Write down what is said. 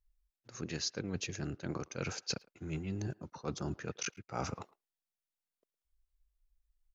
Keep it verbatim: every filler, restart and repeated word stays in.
Dwudziestego dziewiątego czerwca imieniny obchodzą Piotr i Paweł.